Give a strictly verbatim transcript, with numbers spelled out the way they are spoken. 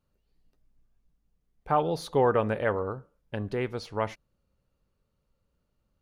Powell scored on the error, and Davis rushed.